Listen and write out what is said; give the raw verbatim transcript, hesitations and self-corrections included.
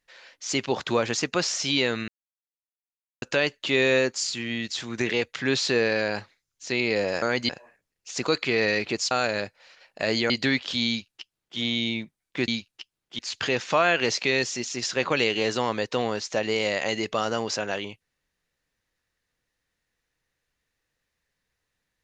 c'est pour toi. Je sais pas si euh, peut-être que tu, tu voudrais plus, euh, tu sais, euh, un des. C'est quoi que, que tu euh, euh, il y a un des deux qui, qui, que, qui, qui tu préfères? Est-ce que c'est, ce serait quoi les raisons, admettons, euh, si t'allais euh, indépendant ou salarié?